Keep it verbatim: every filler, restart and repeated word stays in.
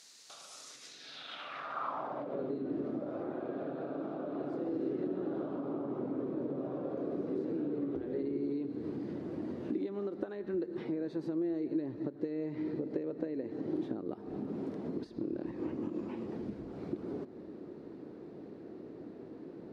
നമ്മൾ നിർത്താനായിട്ടുണ്ട്. ഏകദേശം സമയമായി അല്ലേ? പത്തേ പത്തേ പത്തായില്ലേ? ഇൻഷാ അല്ലാഹ്. ബിസ്മില്ലാഹിർ റഹ്മാനിർ റഹീം.